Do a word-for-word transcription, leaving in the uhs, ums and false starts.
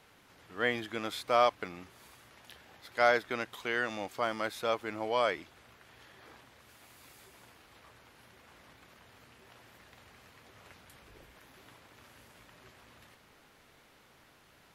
The rain's gonna stop and the sky's gonna clear and we'll find myself in Hawaii.